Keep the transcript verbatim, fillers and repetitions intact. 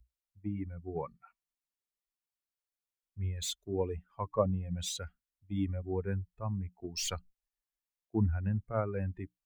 viime vuonna. Mies kuoli Hakaniemessä viime vuoden tammikuussa, kun hänen päälleen tippui